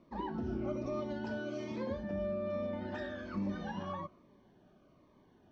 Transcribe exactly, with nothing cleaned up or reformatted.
I'm gonna love you.